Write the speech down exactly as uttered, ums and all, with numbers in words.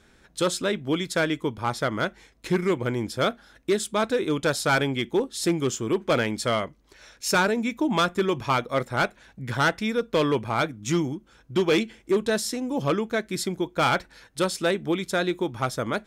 जसलाई बोलीचालीको भाषामा खिर्रो भनिन्छ। यसबाट एउटा सारङ्गीको सिङ्गो स्वरूप बनाइन्छ। सारङ्गीको माथिल्लो भाग अर्थात् घाँटी र तल्लो भाग जिउ दुवै एउटा सिङ्गो हलुका किसिमको काठ जसलाई बोलीचालीको भाषामा